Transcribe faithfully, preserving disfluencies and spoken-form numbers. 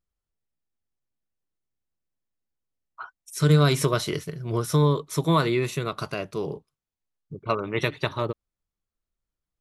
それは忙しいですね。もうその、そこまで優秀な方やと、多分めちゃくちゃハード